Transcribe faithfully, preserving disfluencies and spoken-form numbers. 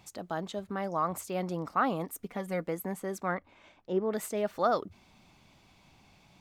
A bunch of my long-standing clients because their businesses weren't able to stay afloat.